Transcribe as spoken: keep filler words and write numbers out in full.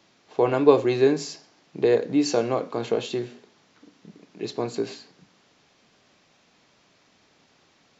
for a number of reasons, there these are not constructive responses.